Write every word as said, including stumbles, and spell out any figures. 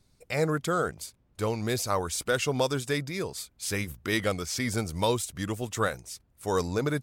and returns. Don't miss our special Mother's Day deals. Save big on the season's most beautiful trends. For a limited